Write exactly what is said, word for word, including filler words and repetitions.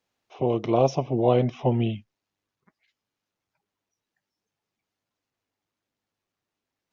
Pour a glass of wine for me.